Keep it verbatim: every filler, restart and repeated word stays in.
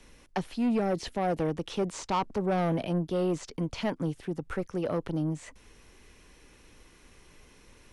A few yards farther, the kids stopped the roan and gazed intently through the prickly openings.